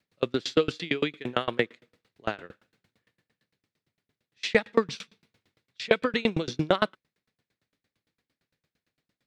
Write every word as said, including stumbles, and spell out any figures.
of the socioeconomic ladder. Shepherds, shepherding was not